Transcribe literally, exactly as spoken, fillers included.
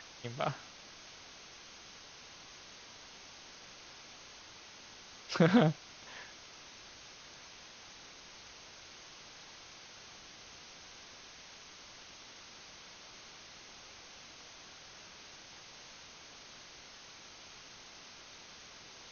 明白。